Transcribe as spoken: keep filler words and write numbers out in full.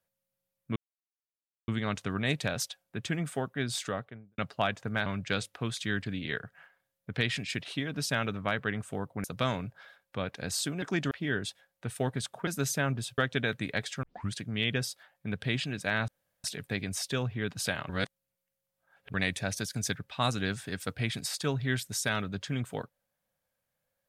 Moving on to the Rene test, the tuning fork is struck and applied to the bone just posterior to the ear. The patient should hear the sound of the vibrating fork when it's a bone, but as soon as it appears, the fork is quizzed the sound is directed at the external acoustic meatus, and the patient is asked if they can still hear the sound. The Rene test is considered positive if a patient still hears the sound of the tuning fork.